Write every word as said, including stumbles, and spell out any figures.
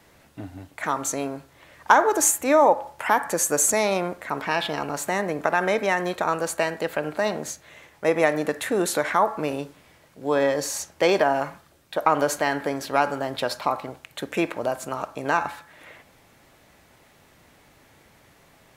mm-hmm. comes in. I would still practice the same compassion understanding, but I, maybe I need to understand different things. Maybe I need the tools to help me with data to understand things rather than just talking to people. That's not enough.